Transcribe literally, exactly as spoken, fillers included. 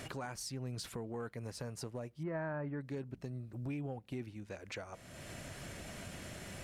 glass ceilings for work in the sense of like, yeah, you're good, but then we won't give you that job.